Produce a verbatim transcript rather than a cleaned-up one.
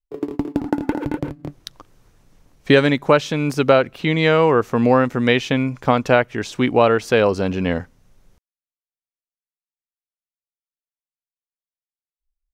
If you have any questions about Cuneo or for more information, contact your Sweetwater sales engineer.